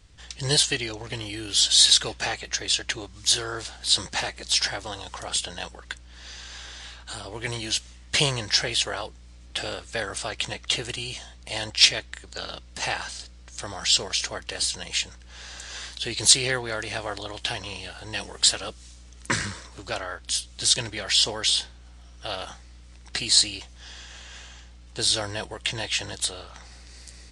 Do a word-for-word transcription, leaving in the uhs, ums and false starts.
In this video, we're going to use Cisco Packet Tracer to observe some packets traveling across the network. Uh, we're going to use ping and trace route to verify connectivity and check the path from our source to our destination. So you can see here we already have our little tiny uh, network set up. We've got our, this is going to be our source uh, P C. This is our network connection. It's a